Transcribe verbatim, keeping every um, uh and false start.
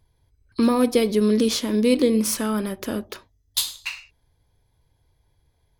Moja jumlisha mbili ni sawa na tatu.